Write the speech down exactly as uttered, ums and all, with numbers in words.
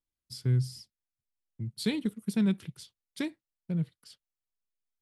Entonces, sí, yo creo que está en Netflix. Sí, está en Netflix.